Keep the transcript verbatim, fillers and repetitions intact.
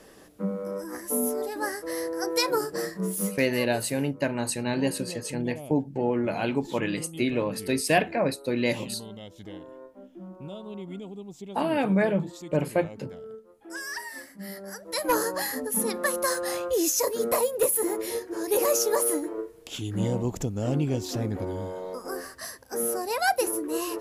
Federación Internacional de Asociación de Fútbol, algo por el estilo. ¿Estoy cerca o estoy lejos? Ah, bueno, perfecto.